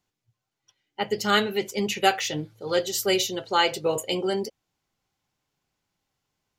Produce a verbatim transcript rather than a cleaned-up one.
At the time of its introduction, the legislation applied to both England